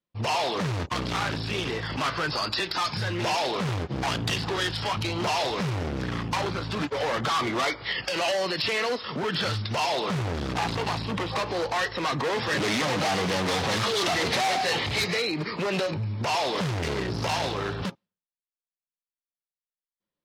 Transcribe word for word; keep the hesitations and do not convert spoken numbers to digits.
Baller. I've seen it. My friends on TikTok send me baller. On Discord it's fucking baller. I was in studio origami, right? And all the channels were just baller. I showed my super supple art to my girlfriend. But you don't got no damn girlfriend. I said, hey babe, when the baller is baller.